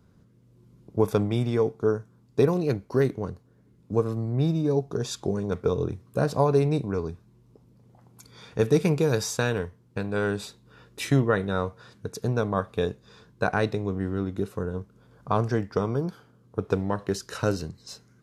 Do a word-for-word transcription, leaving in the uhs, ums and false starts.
with a mediocre, they don't need a great one, with a mediocre scoring ability. That's all they need, really. If they can get a center, and there's two right now that's in the market that I think would be really good for them, Andre Drummond or DeMarcus Cousins.